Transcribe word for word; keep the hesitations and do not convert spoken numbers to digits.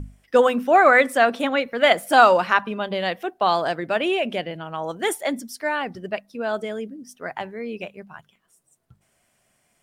going forward. So can't wait for this. So happy Monday Night Football, everybody. Get in on all of this and subscribe to the BetQL Daily Boost wherever you get your podcasts.